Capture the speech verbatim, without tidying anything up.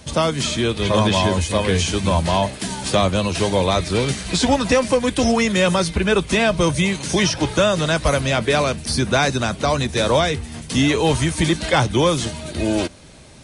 Estava vestido estava normal, vestido, estava okay. vestido normal. Estava vendo o jogo ao lado. O segundo tempo foi muito ruim mesmo, mas o primeiro tempo eu vi, fui escutando, né, para a minha bela cidade natal, Niterói, e ouvi Felipe Cardoso, o